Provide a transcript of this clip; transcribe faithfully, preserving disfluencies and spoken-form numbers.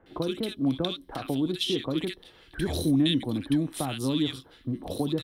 کاری که منتها تفاوتش چیه؟ کاری که توی خونه میکنه، توی اون فضای خود